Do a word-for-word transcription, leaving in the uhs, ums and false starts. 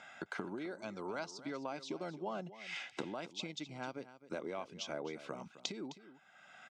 your career, and the rest of your life, so you'll learn, one, the life-changing habit that we often shy away from. Two,